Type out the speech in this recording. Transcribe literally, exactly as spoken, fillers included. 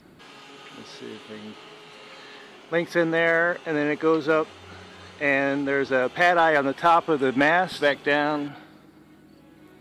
Let's see if I can... Links in there, and then it goes up, and there's a pad eye on the top of the mast. Back down.